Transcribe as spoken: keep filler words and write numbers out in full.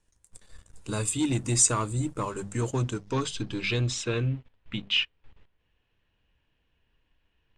La ville est desservie par le bureau de poste de Jensen Beach.